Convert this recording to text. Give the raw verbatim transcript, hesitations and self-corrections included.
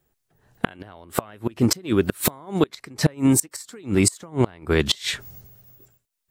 And now on five we continue with The Farm, which contains extremely strong language.